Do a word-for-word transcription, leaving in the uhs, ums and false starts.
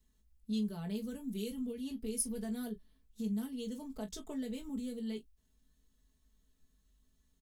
இங்கு அனைவரும் வேறு மொழியில் பேசுவதனால் என்னால் எதுவும் கற்றுக்கொள்ளவே முடியவில்லை.